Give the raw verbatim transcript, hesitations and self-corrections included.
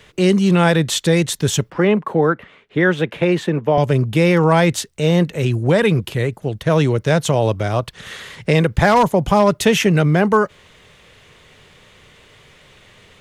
In the United States, the Supreme Court hears a case involving gay rights and a wedding cake. We'll tell you what that's all about. And a powerful politician, a member